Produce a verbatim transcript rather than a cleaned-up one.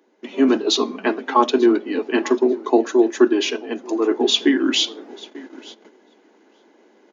humanism and the continuity of integral cultural tradition in political spheres.